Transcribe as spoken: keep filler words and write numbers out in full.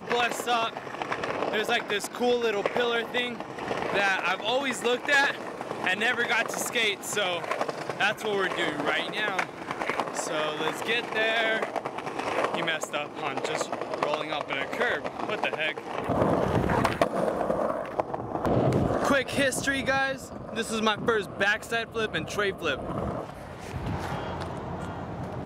Blessed up, there's like this cool little pillar thing that I've always looked at and never got to skate, so that's what we're doing right now. So let's get there. He messed up on just rolling up in a curb. What the heck? Quick history, guys. This is my first backside flip and tray flip.